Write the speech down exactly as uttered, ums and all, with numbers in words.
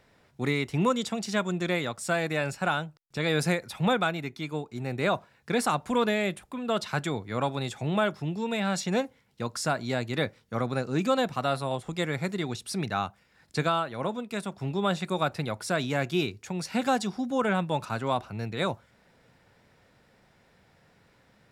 우리 딩모니 청취자분들의 역사에 대한 사랑 제가 요새 정말 많이 느끼고 있는데요. 그래서 앞으로는 조금 더 자주 여러분이 정말 궁금해하시는 역사 이야기를 여러분의 의견을 받아서 소개를 해드리고 싶습니다. 제가 여러분께서 궁금하실 것 같은 역사 이야기 총 세 가지 후보를 한번 가져와 봤는데요.